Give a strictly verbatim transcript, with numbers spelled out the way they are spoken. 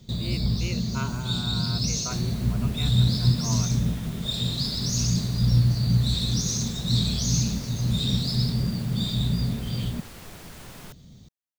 ที่ที่อ่าโอเคตอนนี้ผมว่าต้องแก้สถานการณ์ก่อน